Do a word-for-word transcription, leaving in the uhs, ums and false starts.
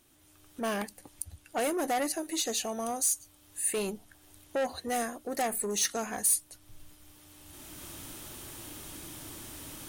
مرد: آیا مادرتان پیش شماست؟ فین: اوه نه، او در فروشگاه است.